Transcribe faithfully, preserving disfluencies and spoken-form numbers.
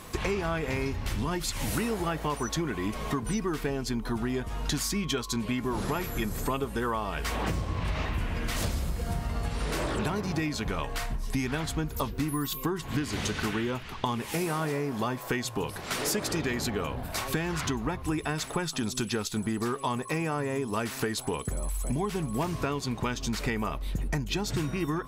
A I A, life's real-life opportunity for Bieber fans in Korea to see Justin Bieber right in front of their eyes. ninety days ago, the announcement of Bieber's first visit to Korea on A I A Live Facebook. sixty days ago, fans directly asked questions to Justin Bieber on A I A Live Facebook. More than one thousand questions came up, and Justin Bieber